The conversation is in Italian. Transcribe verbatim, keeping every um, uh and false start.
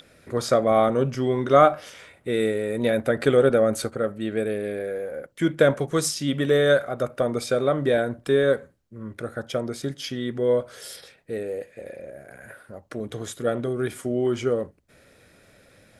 Po' savano, giungla e niente, anche loro devono sopravvivere più tempo possibile adattandosi all'ambiente, mh, procacciandosi il cibo e, e, appunto costruendo un rifugio.